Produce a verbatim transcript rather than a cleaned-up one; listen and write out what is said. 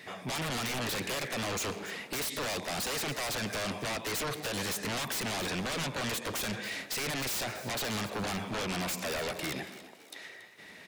Vanhemman ihmisen kertanousu istualtaan seisonta-asentoon vaatii suhteellisesti maksimaalisen voimanponnistuksen siinä missä vasemman kuvan voimanostajallakin.